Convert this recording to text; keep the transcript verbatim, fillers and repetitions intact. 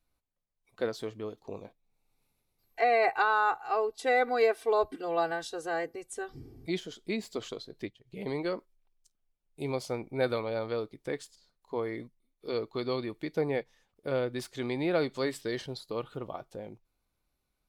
Kada su još bile kune. E, a, a u čemu je flopnula naša zajednica? Isto, isto što se tiče gaminga, imao sam nedavno jedan veliki tekst koji, uh, koji dovodi u pitanje uh, diskriminiraju PlayStation Store Hrvate.